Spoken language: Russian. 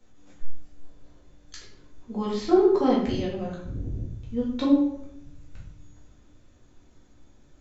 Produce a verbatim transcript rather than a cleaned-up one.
гульсум кабирова ютуб